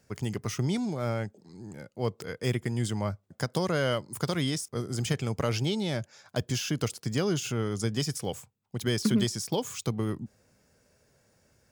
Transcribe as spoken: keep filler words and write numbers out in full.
книга «Пошумим» от Эрика Ньюзема, которая, в которой есть замечательное упражнение «Опиши то, что ты делаешь, за десять слов». У тебя есть mm-hmm. всего десять слов, чтобы